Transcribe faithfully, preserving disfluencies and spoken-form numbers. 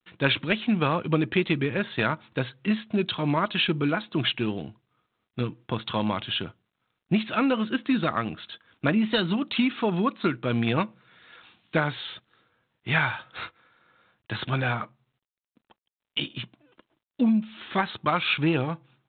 Da sprechen wir über eine P T B S, ja. Das ist eine traumatische Belastungsstörung, eine posttraumatische. Nichts anderes ist diese Angst. Na, die ist ja so tief verwurzelt bei mir, dass, ja, dass man da ich, unfassbar schwer